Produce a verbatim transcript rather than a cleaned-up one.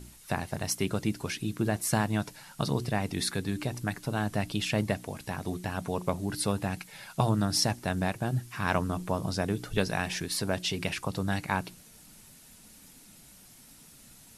Felfedezték a titkos épületszárnyat, az ott rejtőzködőket megtalálták és egy deportáló táborba hurcolták, ahonnan szeptemberben, három nappal azelőtt, hogy az első szövetséges katonák át